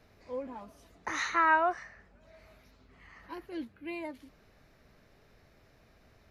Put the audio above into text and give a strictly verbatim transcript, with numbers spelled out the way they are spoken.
Old house. How? I feel great.